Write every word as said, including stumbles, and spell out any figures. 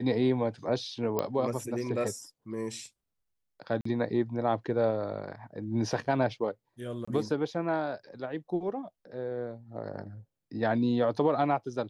الدنيا ايه ما تبقاش واقفه في نفس ممثلين الحته. بس ماشي. خلينا ايه بنلعب كده نسخنها شويه. يلا بص بينا. يا باشا انا لعيب كوره، آه، يعني يعتبر انا اعتزلت